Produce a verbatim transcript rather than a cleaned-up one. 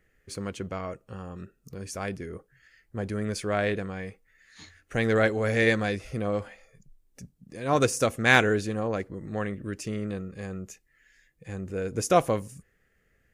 so much about, um, at least I do. Am I doing this right? Am I praying the right way? Am I, you know, and all this stuff matters, you know, like morning routine and, and, and the, the stuff of